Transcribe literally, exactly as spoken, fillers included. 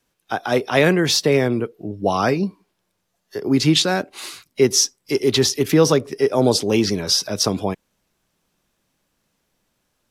I, I understand why we teach that. It's, it, it just, it feels like it, almost laziness at some point.